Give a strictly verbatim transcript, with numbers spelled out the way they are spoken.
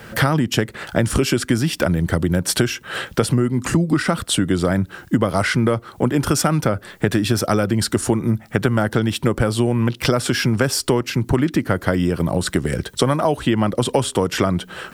Karliczek ein frisches Gesicht an den Kabinettstisch. Das mögen kluge Schachzüge sein. Überraschender und interessanter hätte ich es allerdings gefunden, hätte Merkel nicht nur Personen mit klassischen westdeutschen Politikerkarrieren ausgewählt, sondern auch jemand aus Ostdeutschland.